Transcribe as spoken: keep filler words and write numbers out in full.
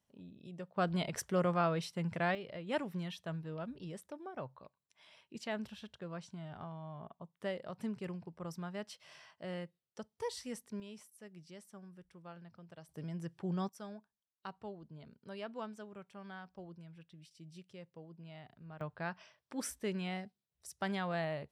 i, i dokładnie eksplorowałeś ten kraj. Ja również tam byłam i jest to Maroko. I chciałam troszeczkę właśnie o, o, te, o tym kierunku porozmawiać. To też jest miejsce, gdzie są wyczuwalne kontrasty między północą a południem. No ja byłam zauroczona południem, rzeczywiście dzikie południe Maroka, pustynie, wspaniałe